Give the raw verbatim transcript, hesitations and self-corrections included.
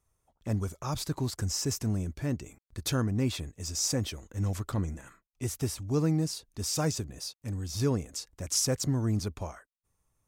And with obstacles consistently impending, determination is essential in overcoming them. It's this willingness, decisiveness, and resilience that sets Marines apart.